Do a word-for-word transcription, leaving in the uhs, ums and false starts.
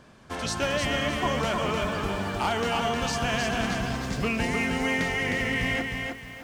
To stay forever, I will understand, believe me.